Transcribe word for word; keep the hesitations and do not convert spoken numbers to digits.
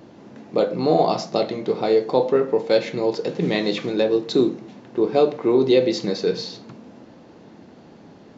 But more are starting to hire corporate professionals at the management level too, to help grow their businesses